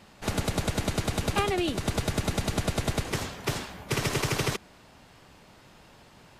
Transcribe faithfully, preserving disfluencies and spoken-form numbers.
Enemy!